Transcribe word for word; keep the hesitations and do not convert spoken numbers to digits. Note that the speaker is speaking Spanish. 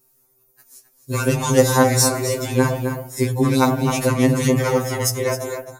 La demo de James Lane circula únicamente en grabaciones piratas.